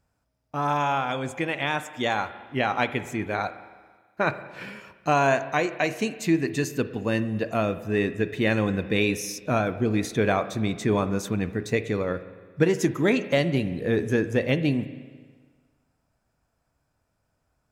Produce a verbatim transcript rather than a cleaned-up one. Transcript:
Ah, uh, I was going to ask, yeah, yeah, I could see that. uh, I, I think, too, that just the blend of the, the piano and the bass uh, really stood out to me, too, on this one in particular. But it's a great ending. Uh, the, the ending